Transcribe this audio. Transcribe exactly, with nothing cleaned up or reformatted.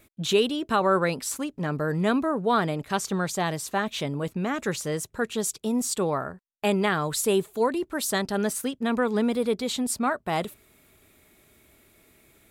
J D Power ranks Sleep Number number one in customer satisfaction with mattresses purchased in-store. And now, save forty percent on the Sleep Number Limited Edition Smart Bed.